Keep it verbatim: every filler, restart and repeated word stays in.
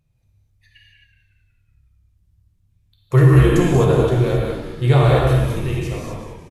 不是不是中国的这个一个好像挺低的一个消耗。